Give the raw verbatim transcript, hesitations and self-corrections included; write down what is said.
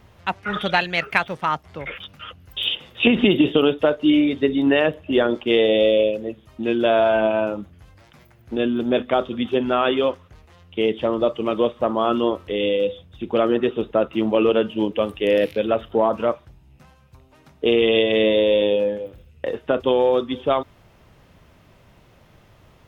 appunto dal mercato fatto. Sì, sì, ci sono stati degli innesti anche nel, nel, nel mercato di gennaio che ci hanno dato una grossa mano e sicuramente sono stati un valore aggiunto anche per la squadra. E è stato, diciamo,